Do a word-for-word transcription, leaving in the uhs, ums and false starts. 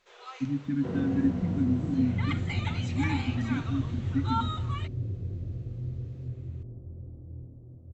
icyiciro cya mbere cy'ingabo zo hejuru zaherekeje muri Centrafrique